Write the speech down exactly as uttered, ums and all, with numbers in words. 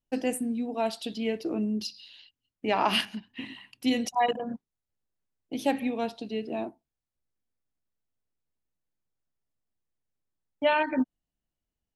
stattdessen Jura studiert und ja, die Entscheidung. Ich habe Jura studiert, ja. Ja, genau.